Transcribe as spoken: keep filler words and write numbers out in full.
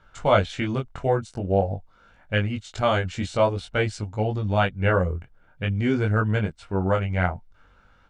Twice she looked towards the wall, and each time she saw the space of golden light narrowed, and knew that her minutes were running out.